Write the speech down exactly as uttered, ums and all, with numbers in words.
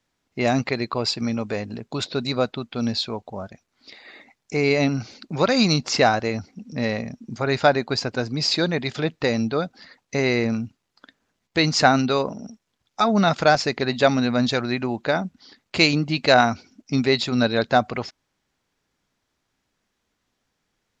e anche le cose meno belle, custodiva tutto nel suo cuore. E eh, vorrei iniziare, eh, vorrei fare questa trasmissione riflettendo e pensando a una frase che leggiamo nel Vangelo di Luca, che indica invece una realtà profonda.